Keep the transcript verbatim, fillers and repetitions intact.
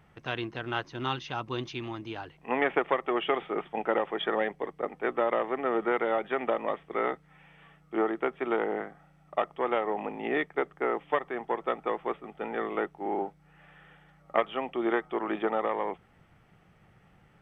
Secretar internațional și a Băncii Mondiale. Nu mi este foarte ușor să spun care au fost cele mai importante, dar având în vedere agenda noastră, prioritățile actuale a României, cred că foarte importante au fost întâlnirile cu adjunctul directorului general al